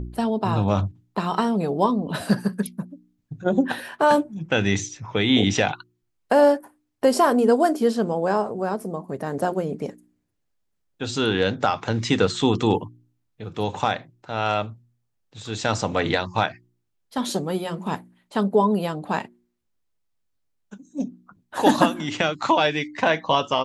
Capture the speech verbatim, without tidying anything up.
在我把答案给忘了。嗯，到底回忆一下。呃，等一下，你的问题是什么？我要我要怎么回答？你再问一遍。就是人打喷嚏的速度有多快？它就是像什么一样快？像什么一样快？像光一样快？光一样快，你太夸张